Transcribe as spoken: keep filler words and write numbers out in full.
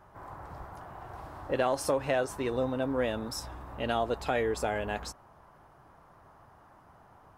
It also has the aluminum rims, and all the tires are in excellent